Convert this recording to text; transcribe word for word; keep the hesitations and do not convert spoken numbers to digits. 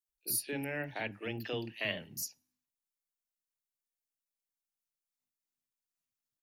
The sinner had wrinkled hands.